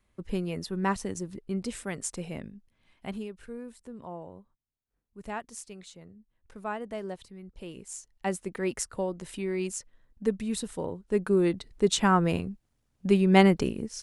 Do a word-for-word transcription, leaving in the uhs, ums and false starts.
opinions were matters of indifference to him, and he approved them all, without distinction, provided they left him in peace, as the Greeks called the Furies the beautiful, the good, the charming, the Eumenides.